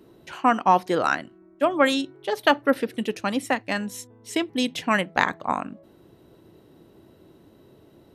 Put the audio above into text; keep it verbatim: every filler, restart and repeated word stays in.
turn off the line. Don't worry, just after fifteen to twenty seconds, simply turn it back on.